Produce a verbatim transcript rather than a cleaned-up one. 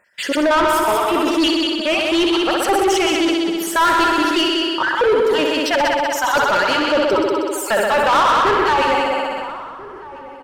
शूलां स्वामिभिः ये वत्सविषयैः उत्साहिभिः अनिरुद्धैः च सह कार्यं कर्तुं सर्वदा आनन्दाय